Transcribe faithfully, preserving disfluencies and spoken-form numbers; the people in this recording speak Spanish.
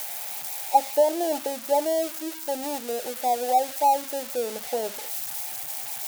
Actualmente ya no es disponible usar Wi-Fi desde el juego.